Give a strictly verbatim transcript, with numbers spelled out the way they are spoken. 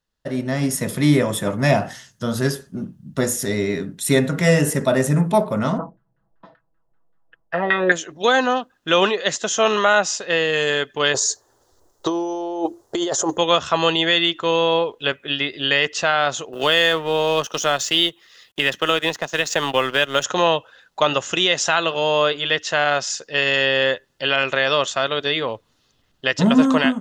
harina y se fríe o se hornea. Entonces, mm, pues eh, siento que se parecen un poco, ¿no? Eh, bueno, lo único, estos son más, eh, pues tú pillas un poco de jamón ibérico, le, li- le echas huevos, cosas así, y después lo que tienes que hacer es envolverlo. Es como cuando fríes algo y le echas eh, el alrededor, ¿sabes lo que te digo? Le ech- lo haces con, a-